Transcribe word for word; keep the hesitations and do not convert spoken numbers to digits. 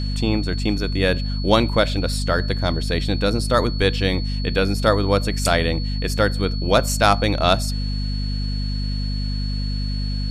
teams or teams at the edge one question to start the conversation. It doesn't start with bitching. It doesn't start with what's exciting. It starts with what's stopping us